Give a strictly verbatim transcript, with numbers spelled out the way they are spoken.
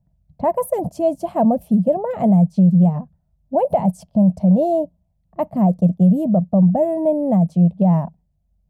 ta kasance jiha mafi girma a Najeriya, wanda a cikinta ne aka ƙirƙiri babban birnin Najeriya.